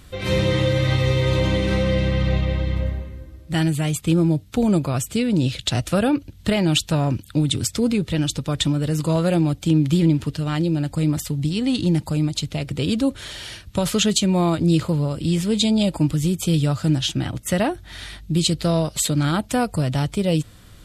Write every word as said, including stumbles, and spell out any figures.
Danas zaista imamo puno gostiju, njih četvoro. Pre no što uđu u studiju, pre no što počnemo da razgovaramo o tim divnim putovanjima na kojima su bili i na kojima će tek da idu, poslušat ćemo njihovo izvođenje kompozicije Johana Šmelcera. Biće to sonata koja datira iz